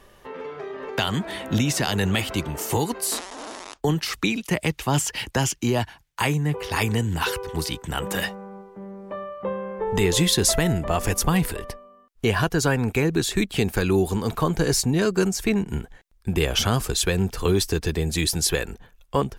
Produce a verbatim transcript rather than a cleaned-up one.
Dann ließ er einen mächtigen Furz und spielte etwas, das er eine kleine Nachtmusik nannte. Der süße Sven war verzweifelt. Er hatte sein gelbes Hütchen verloren und konnte es nirgends finden. Der scharfe Sven tröstete den süßen Sven und